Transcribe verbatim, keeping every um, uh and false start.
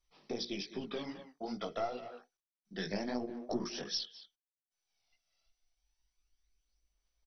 es disputen un total de dènou curses.